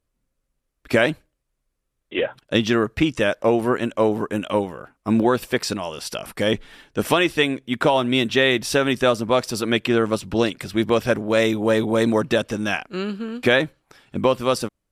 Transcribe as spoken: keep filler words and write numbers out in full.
Okay? Yeah. I need you to repeat that over and over and over. I'm worth fixing all this stuff, okay? The funny thing, you calling me and Jade seventy thousand bucks doesn't make either of us blink because we both had way, way, way more debt than that, mm-hmm. okay? And both of us have